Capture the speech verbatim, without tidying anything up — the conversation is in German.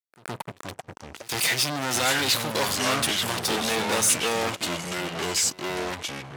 Da kann ich nur sagen, ich gucke auch neunzig Minuten. Nee, das, äh,